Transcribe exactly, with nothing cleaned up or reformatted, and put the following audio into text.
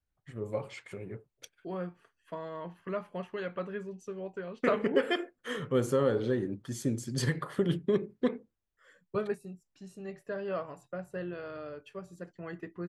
Je veux voir, je suis curieux. Ouais, enfin, là, franchement, il n'y a pas de raison de se vanter, hein, je t'avoue. Ouais, ça va, déjà, il y a une piscine, c'est déjà cool. Ouais, mais c'est une piscine extérieure, hein, c'est pas celle, euh, tu vois, c'est celles qui ont été posées